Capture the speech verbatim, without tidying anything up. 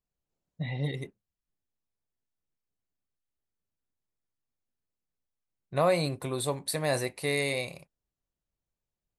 No, e incluso se me hace que,